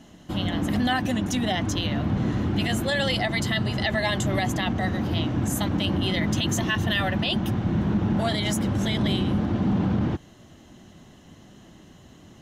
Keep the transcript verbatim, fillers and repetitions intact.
King, and I was like, I'm not gonna do that to you. Because literally every time we've ever gone to a rest stop Burger King, something either takes a half an hour to make, or they just completely